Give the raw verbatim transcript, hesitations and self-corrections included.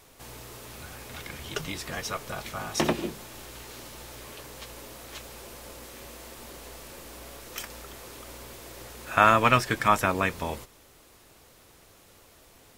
I'm not going to heat these guys up that fast. Uh, what else could cause that light bulb?